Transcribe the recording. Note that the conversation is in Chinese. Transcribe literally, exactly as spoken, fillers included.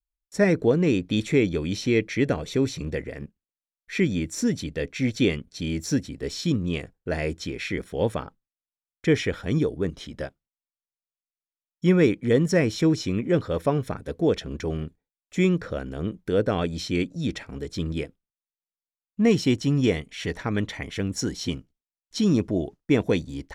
在国内的确有一些指导修行的人，是以自己的知见及自己的信念来解释佛法，这是很有问题的。因为人在修行任何方法的过程中，均可能得到一些异常的经验，那些经验使他们产生自信，进一步便会以